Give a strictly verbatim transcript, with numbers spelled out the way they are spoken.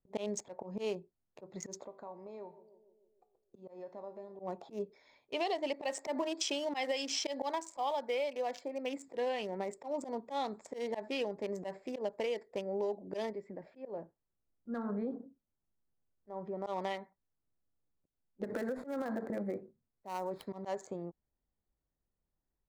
tênis pra correr, que eu preciso trocar o meu. E aí eu tava vendo um aqui. E beleza, ele parece até bonitinho, mas aí chegou na sola dele, eu achei ele meio estranho. Mas estão usando tanto? Você já viu um tênis da Fila preto? Tem um logo grande assim da Fila? Não vi. Não viu não, né? Depois você me manda pra eu ver. Tá, vou te mandar assim.